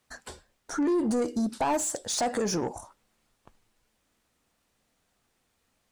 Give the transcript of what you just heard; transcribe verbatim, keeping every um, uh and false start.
Plus de y passent chaque jour.